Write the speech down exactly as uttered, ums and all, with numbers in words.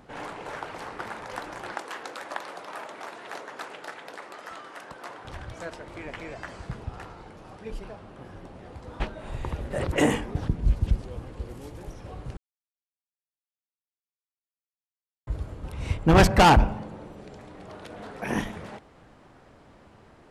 Gira, gira. नमस्कार।